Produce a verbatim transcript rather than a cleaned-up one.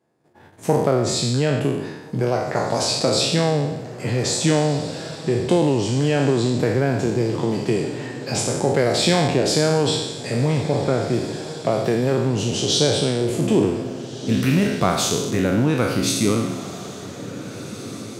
fortalecimento da capacitação e gestão de todos os membros integrantes do comitê. Esta cooperação que hacemos é muito importante para termos um sucesso no futuro. O primeiro passo da nova gestão